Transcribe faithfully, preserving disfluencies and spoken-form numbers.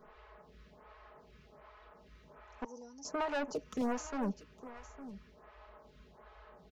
Зеленый самолетик принес.